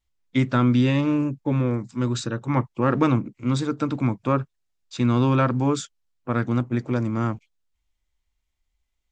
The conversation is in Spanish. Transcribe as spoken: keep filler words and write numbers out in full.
Y también como me gustaría como actuar, bueno, no sería tanto como actuar, sino doblar voz para alguna película animada.